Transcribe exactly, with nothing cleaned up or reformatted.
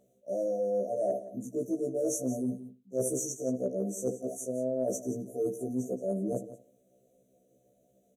Euh, alors, du côté des baisses, on a eu la saucisse quand même qui a perdu sept pour cent, est-ce que vous croyez trop juste à perdu